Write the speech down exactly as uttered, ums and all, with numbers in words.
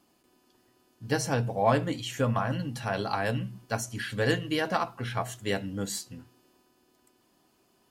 Deshalb räume ich für meinen Teil ein, dass die Schwellenwerte abgeschafft werden müssten.